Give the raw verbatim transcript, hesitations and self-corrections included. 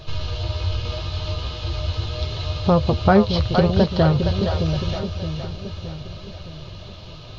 Папа, пальчик три кота.